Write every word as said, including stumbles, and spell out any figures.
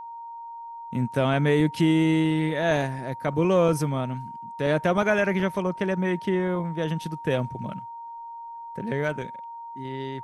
Então é meio que. É, é cabuloso, mano. Tem até uma galera que já falou que ele é meio que um viajante do tempo, mano. Tá ligado? E